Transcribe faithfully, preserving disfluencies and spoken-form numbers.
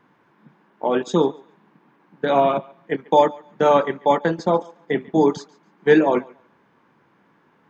Also, the import the importance of imports will al